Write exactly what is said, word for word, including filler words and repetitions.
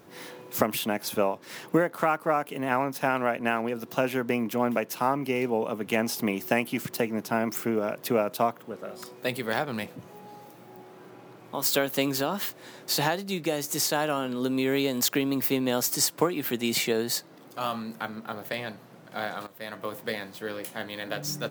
from Schnecksville. We're at Croc Rock in Allentown right now, and we have the pleasure of being joined by Tom Gable of Against Me. Thank you for taking the time for, uh, to uh, talk with us. Thank you for having me. I'll start things off. So how did you guys decide on Lemuria and Screaming Females to support you for these shows? Um, I'm I'm a fan. I, I'm a fan of both bands, really. I mean, and that's that's